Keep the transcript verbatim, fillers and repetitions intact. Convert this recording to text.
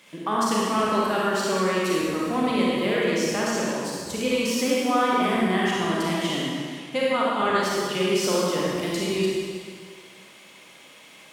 An Austin Chronicle cover story to performing at various festivals to getting statewide and national attention, hip-hop artist Jay Soulja continues